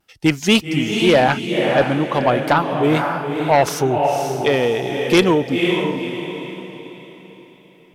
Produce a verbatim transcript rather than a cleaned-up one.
Det vigtige det er, at man nu kommer i gang med at få øh, genåbnet